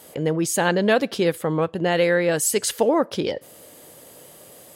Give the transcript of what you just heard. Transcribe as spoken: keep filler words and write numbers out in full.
And then we signed another kid from up in that area, a six foot four kid.